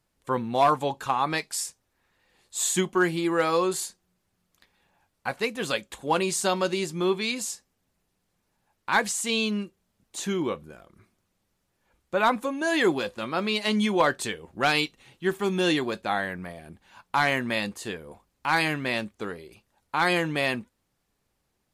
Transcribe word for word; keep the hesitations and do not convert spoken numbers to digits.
from Marvel Comics, superheroes. I think there's like twenty some of these movies. I've seen two of them, but I'm familiar with them. I mean, and you are too, right? You're familiar with Iron Man, Iron Man two, Iron Man three, Iron Man